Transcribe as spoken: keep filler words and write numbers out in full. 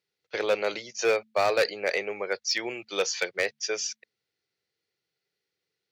Per l'analisa vala ina enumeraziun dallas fermezias